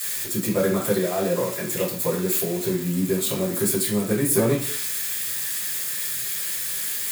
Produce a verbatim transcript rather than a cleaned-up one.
tutti i vari materiali. Allora abbiamo tirato fuori le foto, i video, insomma, di queste cinquanta edizioni.